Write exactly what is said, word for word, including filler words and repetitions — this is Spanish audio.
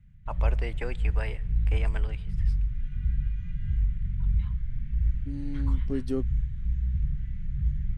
Aparte de Yoji, vaya, que ya me lo dijiste. Mm, pues yo